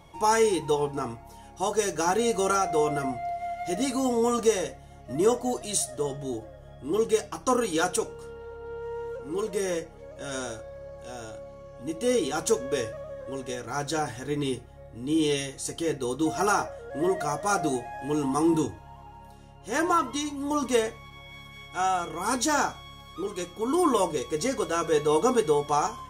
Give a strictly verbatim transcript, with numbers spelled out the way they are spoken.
pai donam hoke gari gora donam hedigu ngulge nyoku is dobu ngulge ator yachok ngulge uh, uh, nite yachok be ngulge raja herini niye seke dodu hala ngul kapadu ngul mangdu hemabdi ngulge uh, raja ngulge kulu loge keje godabe doga be dopa